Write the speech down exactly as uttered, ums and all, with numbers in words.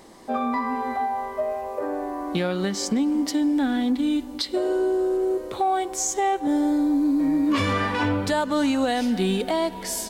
You're listening to ninety-two point seven W M D X